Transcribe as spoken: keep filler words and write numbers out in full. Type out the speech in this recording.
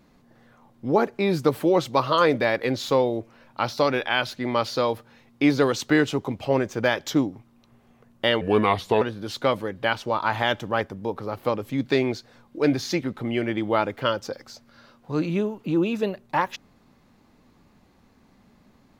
What is the force behind that? And so I started asking myself, is there a spiritual component to that too? And when I started to discover it, that's why I had to write the book, because I felt a few things in the secret community were out of context. Well, you, you even actually